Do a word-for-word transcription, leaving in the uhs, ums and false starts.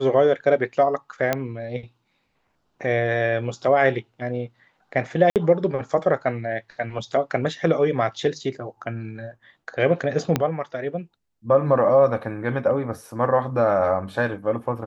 صغير كده بيطلع لك فاهم ايه آه مستوى عالي يعني. كان في لعيب برضو من فترة كان كان مستوى كان ماشي حلو قوي مع تشيلسي، لو كان تقريبا كان اسمه بالمر تقريبا. بالمر اه ده كان جامد قوي، بس مرة واحدة مش عارف بقاله فترة